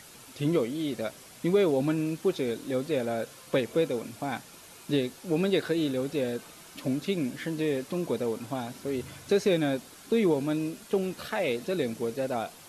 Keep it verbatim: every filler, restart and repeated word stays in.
挺有意义的，因为我们不只了解了北碚的文化，也我们也可以了解重庆甚至中国的文化，所以这些呢，对于我们中泰这两个国家的